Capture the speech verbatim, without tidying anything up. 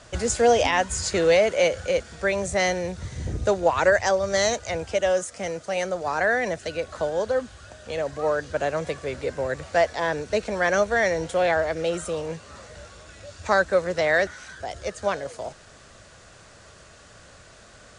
It just really adds to it. It it brings in the water element, and kiddos can play in the water, and if they get cold or, you know, bored, but I don't think they'd get bored, but um, they can run over and enjoy our amazing park over there. But it's wonderful.